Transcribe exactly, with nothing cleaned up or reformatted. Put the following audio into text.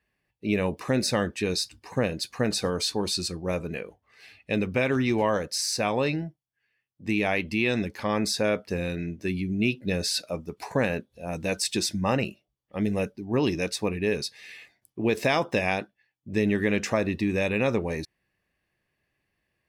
you know, prints aren't just prints. Prints are sources of revenue. And the better you are at selling the idea and the concept and the uniqueness of the print, uh, that's just money. I mean, let, really, that's what it is. Without that, then you're going to try to do that in other ways.